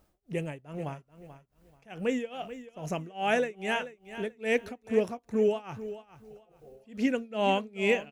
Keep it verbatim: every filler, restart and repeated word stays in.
ยังไงบ้างวะแขกไม่เยอะสองสามร้อยอะไรอย่างเงี้ยเล็กๆครอบครัวครอบครัวพี่ๆน้องๆอย่างเงี้ย